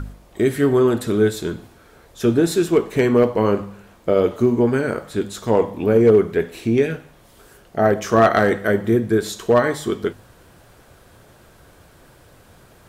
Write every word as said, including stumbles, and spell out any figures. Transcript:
if you're willing to listen. So this is what came up on uh, Google Maps. It's called Laodicea. I try. I, I did this twice with the